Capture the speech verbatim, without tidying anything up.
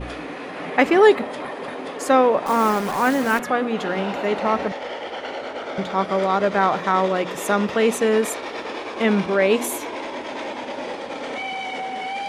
I feel like so, um, on And That's Why We Drink, they talk ab talk a lot about how, like, some places embrace